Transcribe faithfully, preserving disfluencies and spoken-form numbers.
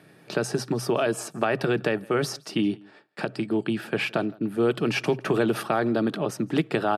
Klassismus so als weitere Diversity-Kategorie verstanden wird und strukturelle Fragen damit aus dem Blick geraten.